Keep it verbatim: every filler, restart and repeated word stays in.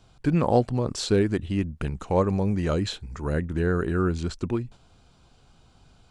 Didn't Altamont say that he had been caught among the ice and dragged there irresistibly?